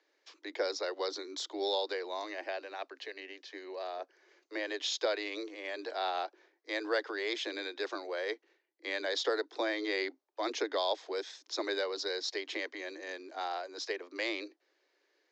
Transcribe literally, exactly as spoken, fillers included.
because I was in school all day long. I had an opportunity to uh, manage studying and uh, and recreation in a different way. And I started playing a bunch of golf with somebody that was a state champion in uh, in the state of Maine.